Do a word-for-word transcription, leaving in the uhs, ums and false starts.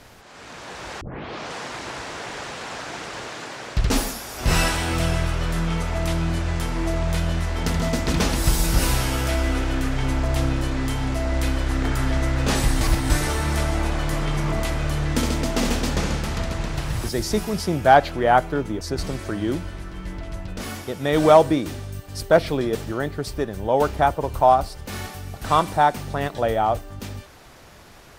Is a sequencing batch reactor the system for you? It may well be, especially if you're interested in lower capital cost, a compact plant layout,